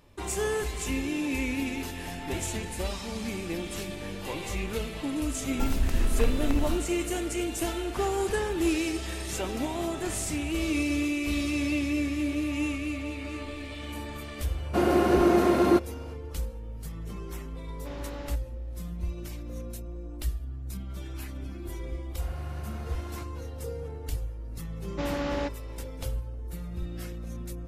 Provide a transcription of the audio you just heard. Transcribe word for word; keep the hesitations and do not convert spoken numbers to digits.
自己，泪水早已流尽，忘记了呼吸，怎能忘记曾经曾哭的你，伤我的心。